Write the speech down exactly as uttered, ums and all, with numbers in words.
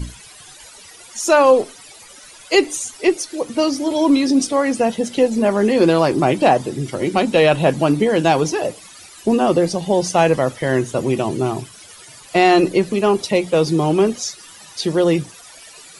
So it's it's those little amusing stories that his kids never knew. And they're like, my dad didn't drink. My dad had one beer and that was it. Well, no, there's a whole side of our parents that we don't know. And if we don't take those moments to really